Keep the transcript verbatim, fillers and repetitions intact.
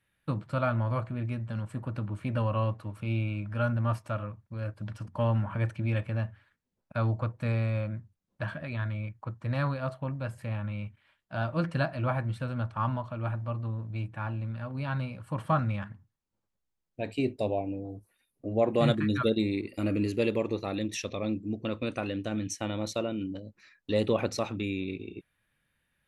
كتب، طلع الموضوع كبير جدا، وفي كتب وفي دورات وفي جراند ماستر بتتقام وحاجات كبيرة كده. وكنت دخ... يعني كنت ناوي أدخل، بس يعني آه، قلت لا، الواحد مش لازم يتعمق، الواحد برضو بيتعلم أو يعني فور فن يعني. اكيد طبعا. و... وبرضه انا انت بالنسبه لي انا بالنسبه لي برضه اتعلمت الشطرنج، ممكن اكون اتعلمتها من سنه مثلا. لقيت واحد صاحبي